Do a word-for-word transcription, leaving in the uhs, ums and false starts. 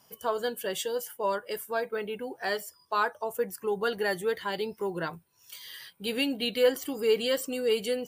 thousand freshers for F Y twenty-two as part of its global graduate hiring program, giving details to various new agencies